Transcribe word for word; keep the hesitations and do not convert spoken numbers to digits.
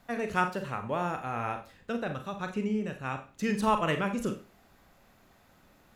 แรกเลยครับจะถามว่าตั้งแต่มาเข้าพักที่นี่นะครับชื่นชอบอะไรมากที่สุด